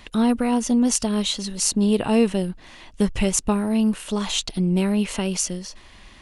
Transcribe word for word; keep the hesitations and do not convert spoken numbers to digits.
Eyebrows and moustaches were smeared over the perspiring, flushed and merry faces.